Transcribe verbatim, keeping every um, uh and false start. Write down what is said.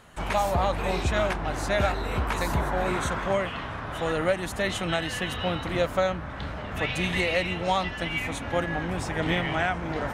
Powerhouse Rochelle, Marcela, thank you for all your support. For the radio station ninety-six point three F M, for D J eighty-one, thank you for supporting my music. I'm here in Miami with a